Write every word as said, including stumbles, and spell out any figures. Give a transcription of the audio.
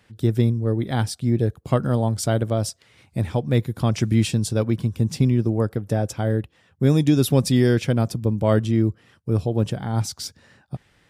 giving, where we ask you to partner alongside of us and help make a contribution so that we can continue the work of Dad's Hired. We only do this once a year, try not to bombard you with a whole bunch of asks.